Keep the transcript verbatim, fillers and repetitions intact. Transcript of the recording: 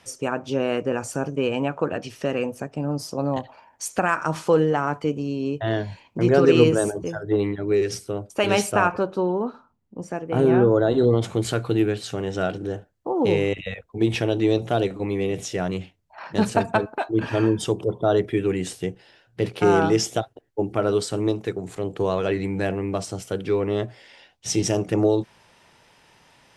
spiagge della Sardegna, con la differenza che non sono stra-affollate di, Eh, è un di grande problema in turisti. Sardegna questo, Sei mai d'estate. stato tu in Sardegna? Allora, io conosco un sacco di persone sarde Uh, e cominciano a diventare come i veneziani, nel senso che cominciano a non sopportare più i turisti, perché ah, l'estate, con- paradossalmente, confronto a magari l'inverno in bassa stagione, si sente molto